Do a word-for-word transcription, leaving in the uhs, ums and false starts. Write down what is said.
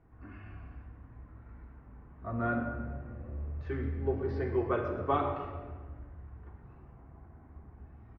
And then two lovely single beds at the back.